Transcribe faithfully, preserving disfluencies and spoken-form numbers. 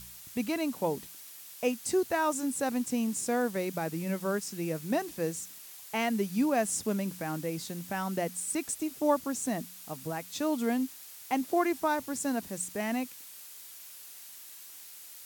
Beginning quote, a two thousand seventeen survey by the University of Memphis and the U S Swimming Foundation found that sixty-four percent of black children and forty-five percent of Hispanic